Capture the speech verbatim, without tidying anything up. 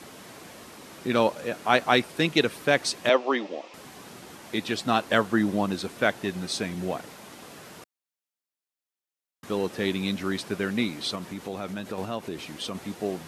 You know, I, I think it affects everyone. It's just not everyone is affected in the same way. Debilitating injuries to their knees. Some people have mental health issues. Some people